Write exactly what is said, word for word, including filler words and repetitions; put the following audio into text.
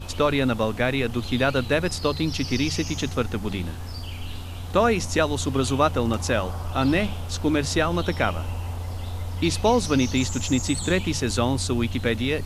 История на България до хиляда деветстотин четиридесет и четвърта година. То е изцяло с образователна цел, а не с комерциална такава. Използваните източници в трети сезон са Уикипедия